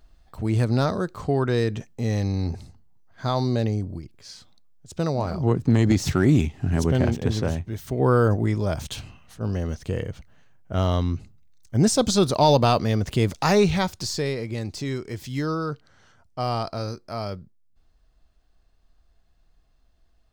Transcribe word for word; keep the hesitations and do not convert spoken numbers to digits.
We have not recorded in how many weeks? It's been a while. Maybe three, I it's would been, have to say. Before we left for Mammoth Cave. Um, and this episode's all about Mammoth Cave. I have to say again, too, if you're uh, a, a